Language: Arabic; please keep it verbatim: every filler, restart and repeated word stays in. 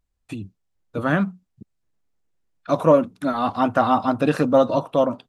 فيه. انت فاهم؟ اقرا عن تع- عن تاريخ البلد اكتر،